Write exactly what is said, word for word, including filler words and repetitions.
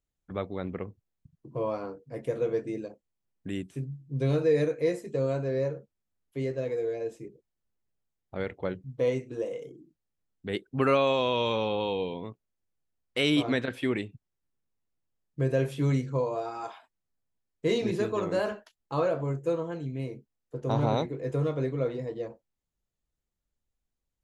Bakugan, bro. Joder, hay que repetirla. Lit. Si tengo ganas de ver eso y tengo ganas de ver, fíjate la que te voy a decir. A ver, ¿cuál? Beyblade. Be bro. Ey, Joder. Metal Fury. Metal Fury, joder. Ey, me hizo acordar. Ahora, por esto no es anime. Esto es una película, esto es una película vieja ya.